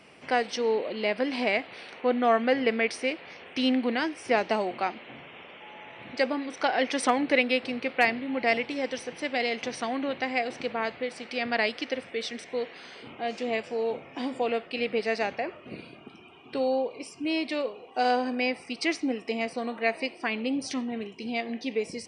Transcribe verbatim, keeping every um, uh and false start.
का जो लेवल है वो नॉर्मल लिमिट से तीन गुना ज़्यादा होगा। जब हम उसका अल्ट्रासाउंड करेंगे, क्योंकि प्राइमरी मोडालिटी है तो सबसे पहले अल्ट्रासाउंड होता है, उसके बाद फिर सी टी एम आर आई की तरफ पेशेंट्स को जो है वो फॉलोअप के लिए भेजा जाता है। तो इसमें जो आ, हमें फ़ीचर्स मिलते हैं, सोनोग्राफिक फाइंडिंग्स जो हमें मिलती हैं, उनकी बेसिस